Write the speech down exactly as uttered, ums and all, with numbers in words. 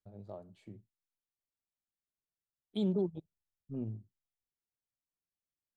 很少人去。印度，嗯，